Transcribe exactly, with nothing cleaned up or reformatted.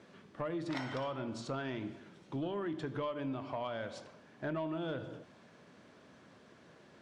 praising God and saying, "Glory to God in the highest, and on earth